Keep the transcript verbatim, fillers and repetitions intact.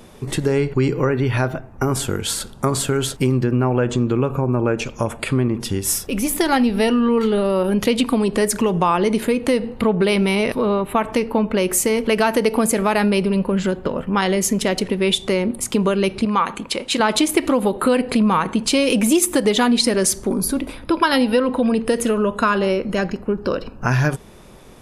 Today, we already have answers, answers in the knowledge, in the local knowledge of communities. Există la nivelul uh, întregii comunități globale diferite probleme uh, foarte complexe legate de conservarea mediului înconjurător, mai ales în ceea ce privește schimbările climatice. Și la aceste provocări climatice există deja niște răspunsuri, tocmai la nivelul comunităților locale de agricultori. I have